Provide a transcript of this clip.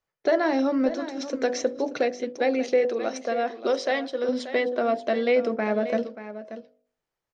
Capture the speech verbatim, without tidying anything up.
Täna ja homme tutvustatakse bukletit välisleedulastele Los Angeleses peetavatel leedupäevadel.